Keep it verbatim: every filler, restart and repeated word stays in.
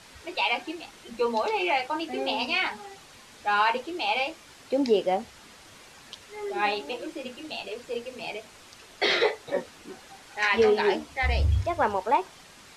Nó chạy ra kiếm mẹ. Chuột mũi đi rồi, con đi kiếm ừ. mẹ nha. Rồi đi kiếm mẹ đi. Trúng việc à? Rồi bé Uxi đi kiếm mẹ đi, Uxi đi kiếm mẹ đi. Rồi con gọi ra đi. Chắc là một lát.